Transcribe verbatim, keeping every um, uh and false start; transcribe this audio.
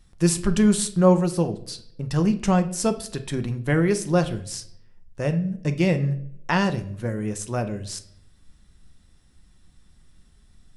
This produced no result until he tried substituting various letters, then again adding various letters.